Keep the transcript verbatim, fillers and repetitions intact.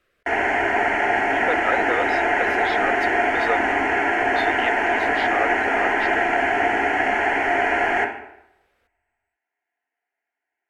Niemand anderes als der Schadensverursacher muss für eben diesen Schaden gerade stellen.